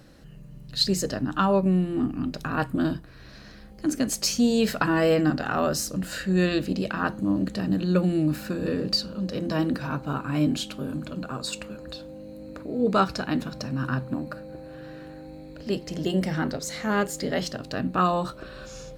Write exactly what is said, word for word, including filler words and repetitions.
Schließe deine Augen und atme ganz, ganz tief ein und aus und fühl, wie die Atmung deine Lungen füllt und in deinen Körper einströmt und ausströmt. Beobachte einfach deine Atmung. Leg die linke Hand aufs Herz, die rechte auf deinen Bauch